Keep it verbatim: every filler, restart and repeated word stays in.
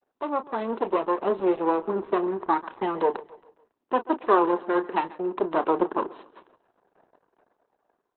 They were playing together as usual when seven o'clock sounded. The patrol was heard passing to double the posts.